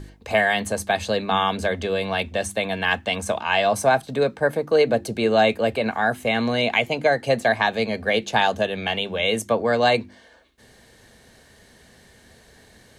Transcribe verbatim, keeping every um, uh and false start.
parents, especially moms, are doing like this thing and that thing, so I also have to do it perfectly. But to be like, like in our family, I think our kids are having a great childhood in many ways, but we're like,